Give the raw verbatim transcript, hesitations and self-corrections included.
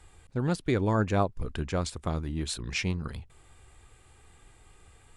There must be a large output to justify the use of machinery.